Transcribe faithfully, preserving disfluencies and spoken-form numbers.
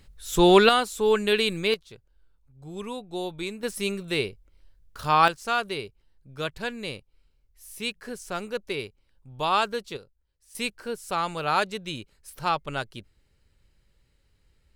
सोलां सौ नड़िनुएं च गुरु गोबिंद सिंह दे खालसा दे गठन ने सिक्ख संघ ते बाद इच सिक्ख सामराज दी स्थापना कीती।